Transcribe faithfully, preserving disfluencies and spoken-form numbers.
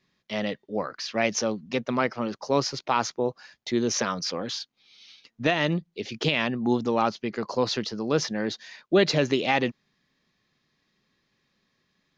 and it works, right? So get the microphone as close as possible to the sound source. Then, if you can, move the loudspeaker closer to the listeners, which has the added